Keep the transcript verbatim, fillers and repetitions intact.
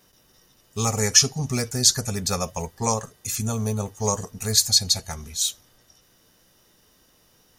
La reacció completa és catalitzada pel clor i finalment el clor resta sense canvis.